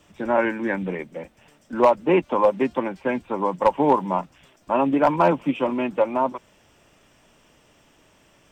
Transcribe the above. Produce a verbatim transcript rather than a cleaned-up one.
nazionale lui andrebbe. Lo ha detto, lo ha detto nel senso pro forma, ma non dirà mai ufficialmente al Napoli